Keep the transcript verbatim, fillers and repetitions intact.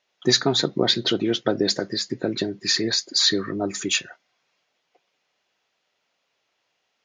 This concept was introduced by the statistical geneticist Sir Ronald Fisher.